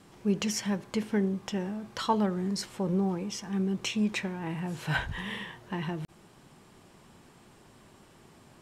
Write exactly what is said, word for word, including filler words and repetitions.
We just have different uh, tolerance for noise. I'm a teacher. I have, uh, I have